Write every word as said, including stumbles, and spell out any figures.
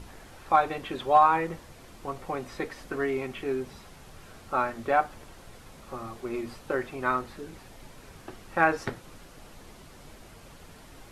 five inches wide, one point six three inches uh, in depth, uh, weighs thirteen ounces. Has